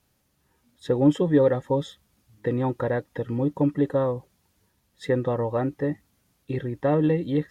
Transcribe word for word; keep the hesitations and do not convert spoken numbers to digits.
Según sus biógrafos, tenía un carácter muy complicado, siendo arrogante, irritable y extraño.